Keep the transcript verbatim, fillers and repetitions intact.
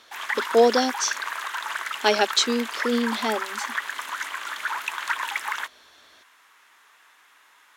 But for that, I have two clean hands.